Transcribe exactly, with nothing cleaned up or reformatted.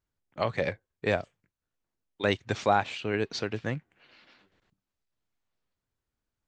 Okay. Yeah. Like the Flash sort of sort of thing.